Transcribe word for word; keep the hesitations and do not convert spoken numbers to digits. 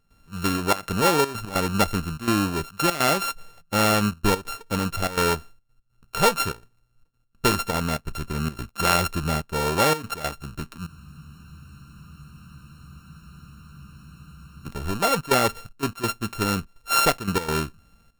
the rock and rollers wanted nothing to do with jazz and built an entire culture based on that particular music. Jazz did not go away. Jazz did people who loved jazz, it just became secondary